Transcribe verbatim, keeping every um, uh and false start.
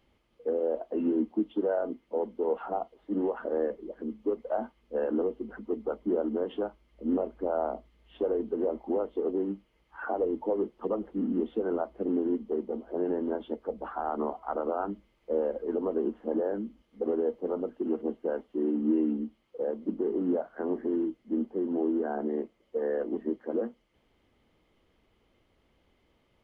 ayay ku jiraan oo dooxa si wax yani god ah laba saddex god baa ku yaal meesha marka shalay dagaalku waa socday xalay koob tobankii iyo shan iyo labaatan minid bay damxineen meesha ka baxaan oo cararaan ciidamada isheleen dabadeetana markii la rasaaseeyey dib u yaaceen wixii dhintay mooyaane wixii kale